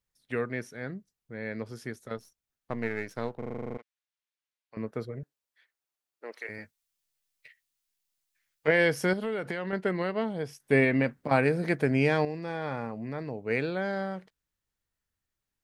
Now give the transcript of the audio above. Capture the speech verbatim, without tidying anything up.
Journey's End. Eh, no sé si estás familiarizado con o no te suena. Ok. Pues es relativamente nueva. Este, me parece que tenía una, una novela